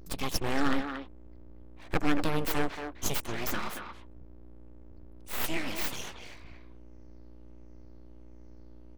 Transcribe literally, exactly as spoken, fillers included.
to catch my eye. Upon doing so, she flies off. Seriously.